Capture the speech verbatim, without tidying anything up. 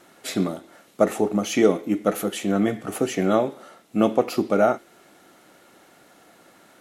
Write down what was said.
per formació i perfeccionament professional no pot superar